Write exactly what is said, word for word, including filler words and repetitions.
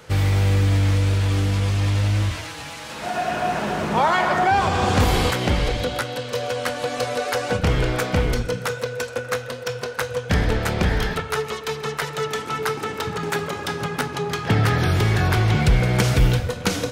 All right, let's go.